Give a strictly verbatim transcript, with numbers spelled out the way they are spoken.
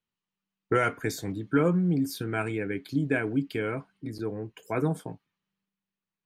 Peu après son diplôme, il se marie avec Lyda Wicker, ils auront trois enfants.